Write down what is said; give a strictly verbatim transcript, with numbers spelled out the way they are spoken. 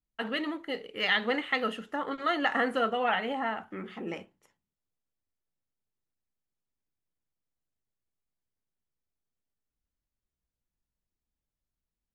عجباني، ممكن عجباني حاجة وشفتها اونلاين، لا هنزل ادور عليها في محلات.